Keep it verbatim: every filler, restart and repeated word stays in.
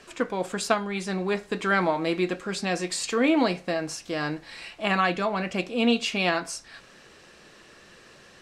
comfortable for some reason with the Dremel. Maybe the person has extremely thin skin and I don't want to take any chance